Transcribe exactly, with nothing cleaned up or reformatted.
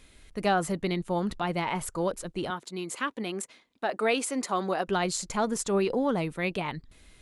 The girls had been informed by their escorts of the afternoon's happenings, but Grace and Tom were obliged to tell the story all over again.